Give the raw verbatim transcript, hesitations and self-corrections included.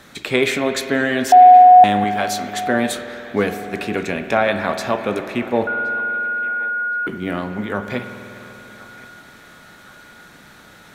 educational experience, and we've had some experience with the ketogenic diet and how it's helped other people. You know, we are paying.